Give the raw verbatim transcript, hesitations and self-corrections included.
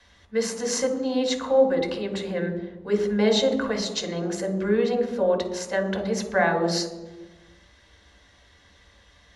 Mister Sidney H. Corbett came to him with measured questionings and brooding thought stamped on his brows.